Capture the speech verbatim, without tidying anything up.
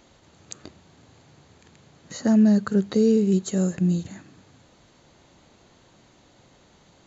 самые крутые видео в мире